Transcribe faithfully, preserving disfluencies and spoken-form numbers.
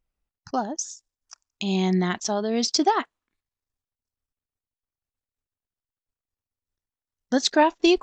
plus, and that's all there is to that. Let's graph the equation.